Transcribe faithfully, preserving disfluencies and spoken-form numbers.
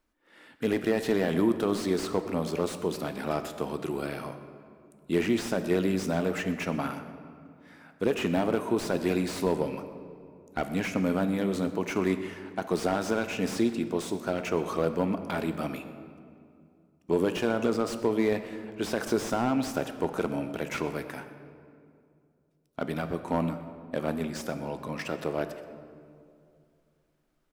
Milí priatelia, ľútosť je schopnosť rozpoznať hlad toho druhého. Ježiš sa delí s najlepším, čo má. V reči na vrchu sa delí slovom. A v dnešnom evanjeliu sme počuli, ako zázračne síti poslucháčov chlebom a rybami. Vo večeradle zas povie, že sa chce sám stať pokrmom pre človeka. Aby napokon evanjelista mohol konštatovať,